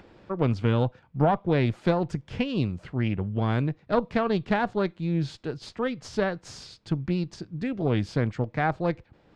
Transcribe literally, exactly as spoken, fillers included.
Irwinsville. Brockway fell to Kane three to one. Elk County Catholic used straight sets to beat DuBois Central Catholic.